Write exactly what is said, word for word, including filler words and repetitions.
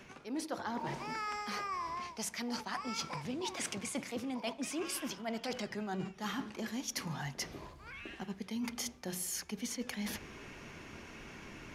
Ihr müsst doch arbeiten. Das kann doch warten. Ich will nicht, dass gewisse Gräfinnen denken, sie müssen sich um meine Töchter kümmern. Da habt ihr recht, Hoheit. Aber bedenkt, dass gewisse Gräfin